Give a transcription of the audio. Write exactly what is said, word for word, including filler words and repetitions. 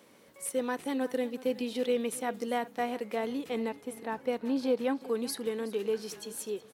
Ce matin, notre invité du jour est M. Abdoulaye Taher Gali, un artiste rappeur nigérien connu sous le nom de Le Justicier.